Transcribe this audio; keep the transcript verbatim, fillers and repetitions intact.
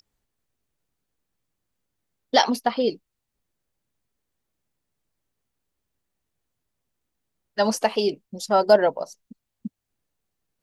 لا مستحيل. ده مستحيل، مش هجرب اصلا.